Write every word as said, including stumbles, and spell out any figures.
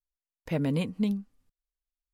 Permanentning.